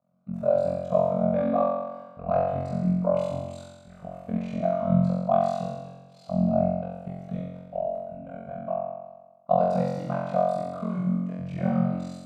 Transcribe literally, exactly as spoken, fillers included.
Thursday, twelfth of November, likely to be Brussels, before finishing at home to Iceland, Sunday the fifteenth of November. Other tasty matchups include Germany